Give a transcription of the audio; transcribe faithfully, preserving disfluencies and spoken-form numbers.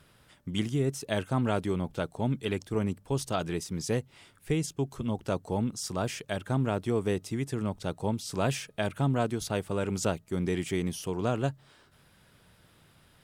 bilgi et erkam radyo nokta com elektronik posta adresimize, facebook nokta com slash erkamradyo ve twitter nokta com slash erkamradyo sayfalarımıza göndereceğiniz sorularla